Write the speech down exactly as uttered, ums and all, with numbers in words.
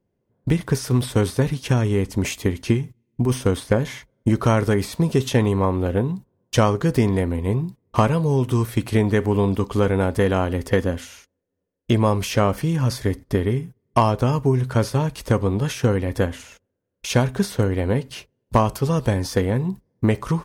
Bir kısım sözler hikaye etmiştir ki, bu sözler yukarıda ismi geçen imamların çalgı dinlemenin haram olduğu fikrinde bulunduklarına delalet eder. İmam Şafii Hazretleri Adabul Kaza kitabında şöyle der: şarkı söylemek batıla benzeyen mekruh